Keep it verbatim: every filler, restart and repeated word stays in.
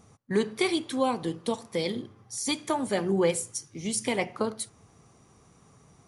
Le territoire de Tortel s'étend vers l'ouest jusqu'à la côte.